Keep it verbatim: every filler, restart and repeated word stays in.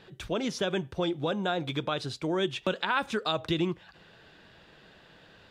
twenty-seven point one nine gigabytes of storage, but after updating,